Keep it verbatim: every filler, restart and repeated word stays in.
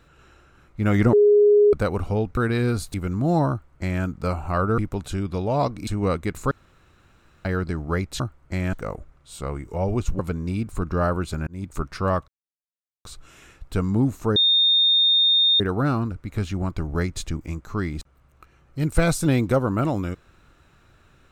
You know, you don't know that what hold for it is even more, and the harder people to the log to uh, get freight, higher the rates are and go. So you always have a need for drivers and a need for trucks to move freight around because you want the rates to increase. In fascinating governmental news,